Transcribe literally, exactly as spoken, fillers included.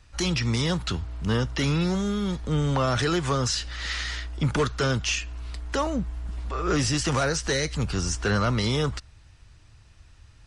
atendimento, né, tem um, uma relevância importante. Então, existem várias técnicas de treinamento.